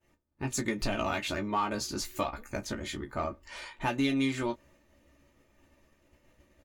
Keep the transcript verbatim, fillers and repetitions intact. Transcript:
That's a good title, actually. Modest as fuck. That's what it should be called. Had the unusual...